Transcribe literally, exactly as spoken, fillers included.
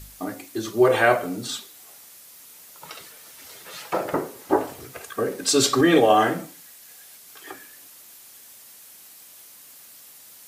is what happens. Right? It's this green line.